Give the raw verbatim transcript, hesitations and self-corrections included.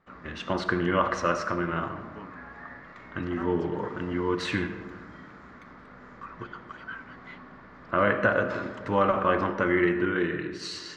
Et je pense que New York, ça reste quand même un, un niveau, un niveau au-dessus. Ah ouais, toi là par exemple, tu as vu les deux et